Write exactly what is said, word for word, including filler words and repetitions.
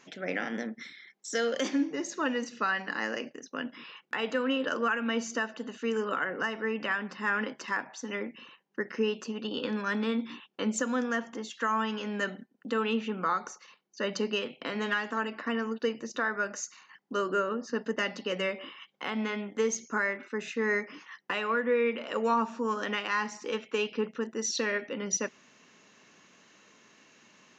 to write on them. So this one is fun. I like this one. I donate a lot of my stuff to the Free Little Art Library downtown at Tap Center for Creativity in London, and someone left this drawing in the donation box, so I took it, and then I thought it kind of looked like the Starbucks logo, so I put that together. And then this part, for sure, I ordered a waffle, and I asked if they could put the syrup in a separate